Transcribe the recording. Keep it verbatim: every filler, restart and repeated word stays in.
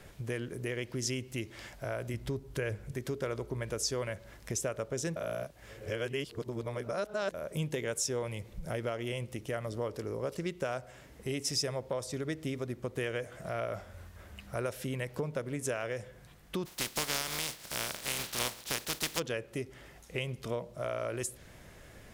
del, dei requisiti uh, di, tutte, di tutta la documentazione che è stata presentata, uh, integrazioni ai vari enti che hanno svolto le loro attività, e ci siamo posti l'obiettivo di poter uh, alla fine contabilizzare tutti i programmi, uh, entro, cioè tutti i progetti entro uh, le